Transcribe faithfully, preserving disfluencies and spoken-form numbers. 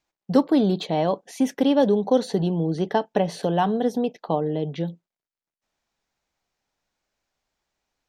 Dopo il liceo si iscrive ad un corso di musica presso l'Hammersmith College.